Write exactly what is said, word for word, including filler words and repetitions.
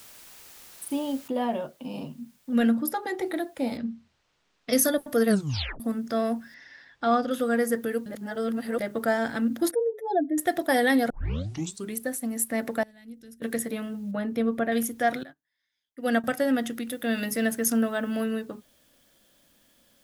Sí, claro. Eh, bueno, justamente creo que eso lo podrías junto a otros lugares de Perú, Nardo del Majero, la época, am- justamente durante esta época del año, los turistas en esta época del año, entonces creo que sería un buen tiempo para visitarla. Y bueno, aparte de Machu Picchu que me mencionas que es un lugar muy, muy popular,